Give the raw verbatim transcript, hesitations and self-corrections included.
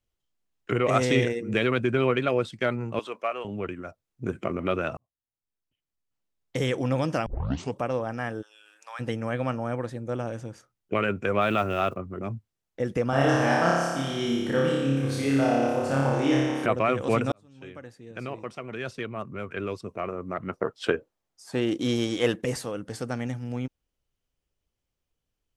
Pero así, Eh, ya que metiste el gorila, vos sí que han oso pardo o un gorila de espalda plateada. eh, uno contra uno, oso pardo gana el noventa y nueve coma nueve por ciento de las veces. Por el tema de las garras, ¿verdad? El tema de las garras y creo que inclusive la, la fuerza de mordida es más Capaz de fuerte, o si no, fuerza, son muy sí. parecidas. No, sí. fuerza mordida sí es más, el oso pardo es más mejor, sí. Sí, y el peso, el peso también es muy